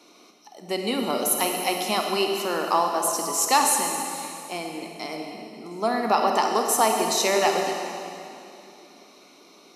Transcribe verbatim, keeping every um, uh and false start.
the new hosts. I, I can't wait for all of us to discuss and, and, and learn about what that looks like and share that with